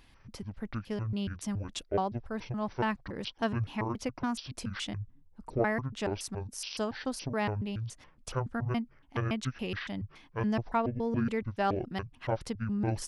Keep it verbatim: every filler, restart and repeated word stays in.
to the particular needs in which all the personal factors of inherited constitution, acquired adjustments, social surroundings, temperament, and education, and the probable later development have to be most